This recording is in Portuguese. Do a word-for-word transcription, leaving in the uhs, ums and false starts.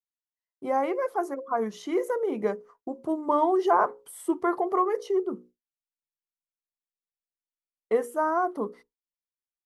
E aí vai fazer o raio-x, amiga, o pulmão já super comprometido. Exato.